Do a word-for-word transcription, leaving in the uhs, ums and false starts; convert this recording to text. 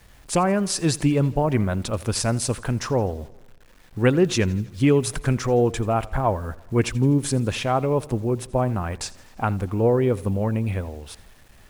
Science is the embodiment of the sense of control. Religion yields the control to that power which moves in the shadow of the woods by night and the glory of the morning hills.